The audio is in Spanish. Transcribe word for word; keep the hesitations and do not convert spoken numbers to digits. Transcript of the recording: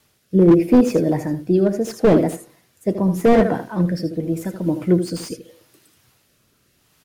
El edificio de las antiguas escuelas se conserva, aunque se utiliza como club social.